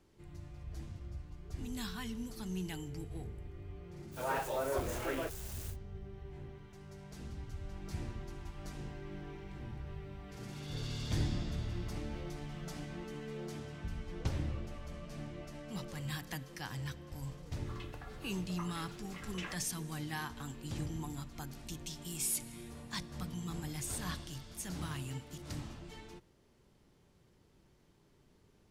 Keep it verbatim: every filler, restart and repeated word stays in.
Minahal mo kami ng buo. Mapanatag ka, anak ko. Hindi mapupunta sa wala ang iyong mga pagtitiis at pagmamalasakit sa bayang ito.